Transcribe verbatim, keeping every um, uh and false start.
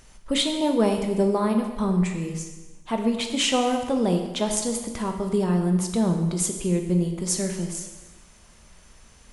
pushing their way through the line of palm trees, had reached the shore of the lake just as the top of the island's dome disappeared beneath the surface.